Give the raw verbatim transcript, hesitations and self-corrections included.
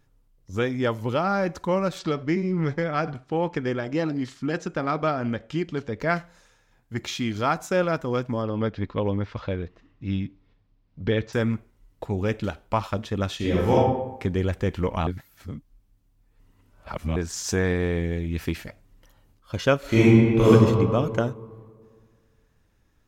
והיא עברה את כל השלבים עד פה כדי להגיע למפלצת הלבה הענקית לתקה, וכשהיא רצה אליה, אתה רואה את מואנה עומדת והיא כבר לא מפחדת. היא בעצם קוראת לפחד שלה שיבוא כדי לתת לו אב. אבל זה יפיפה. חשבתי, תוך כדי שדיברת,